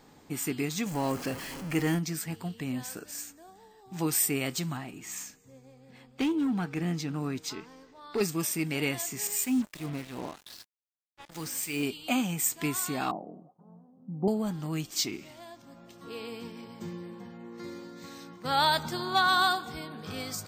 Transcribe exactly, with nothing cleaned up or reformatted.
receber de volta grandes recompensas. Você é demais. Tenha uma grande noite, pois você merece sempre o melhor. Você é especial. Boa noite. But to love him is